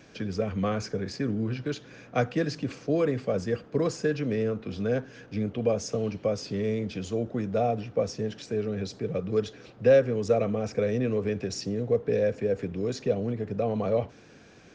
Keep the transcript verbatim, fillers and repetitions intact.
utilizar máscaras cirúrgicas, aqueles que forem fazer procedimentos, né, de intubação de pacientes ou cuidado de pacientes que estejam em respiradores, devem usar a máscara N noventa e cinco, a P F F dois, que é a única que dá uma maior